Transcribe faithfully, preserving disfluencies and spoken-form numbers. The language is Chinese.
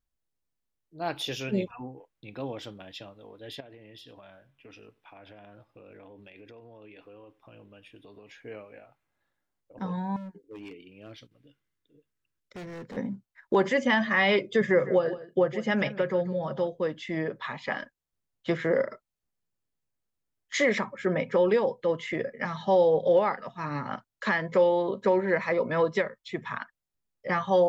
那其实你跟我你跟我是蛮像的，我在夏天也喜欢就是爬山和然后每个周末也和朋友们去走走 trail 呀，然后哦，做做野营啊什么的。对，对对对，我之前还就是我我之前每个周末都会去爬山，就是至少是每周六都去，然后偶尔的话看周周日还有没有劲儿去爬。然后